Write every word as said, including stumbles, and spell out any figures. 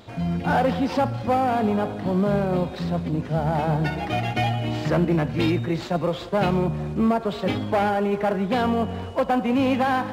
Άρχισα πάλι να πονάω ξαφνικά, σαν την αντίκρισα μπροστά μου, μάτωσε πάλι η καρδιά μου όταν την είδα.